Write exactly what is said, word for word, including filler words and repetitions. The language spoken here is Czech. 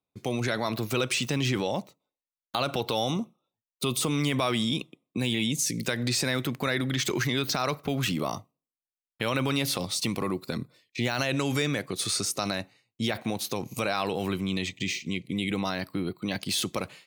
pomůže, jak vám to vylepší ten život, ale potom to, co mě baví nejvíc, tak když si na YouTube najdu, když to už někdo třeba rok používá. Jo, nebo něco s tím produktem. Že já najednou vím, jako co se stane, jak moc to v reálu ovlivní, než když někdo má jako, jako nějaký super